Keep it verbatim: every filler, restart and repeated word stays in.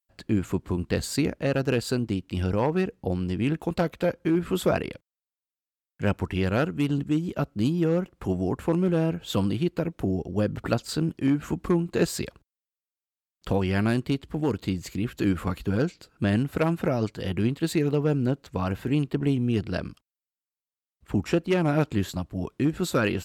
u f o punkt se är adressen dit ni hör av er om ni vill kontakta U F O Sverige. Rapporterar vill vi att ni gör på vårt formulär som ni hittar på webbplatsen u f o punkt se. Ta gärna en titt på vår tidskrift U F O Aktuellt, men framförallt är du intresserad av ämnet, varför inte bli medlem? Fortsätt gärna att lyssna på U F O Sveriges